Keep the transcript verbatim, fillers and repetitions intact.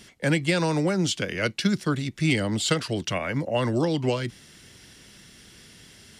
and again on Wednesday at two thirty p m Central Time on Worldwide.